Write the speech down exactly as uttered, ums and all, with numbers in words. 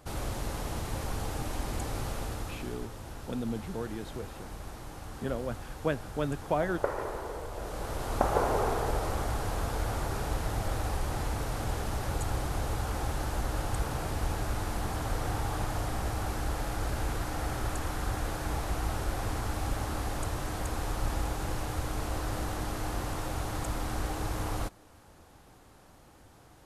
You when the majority is with you. You know, when when when the choir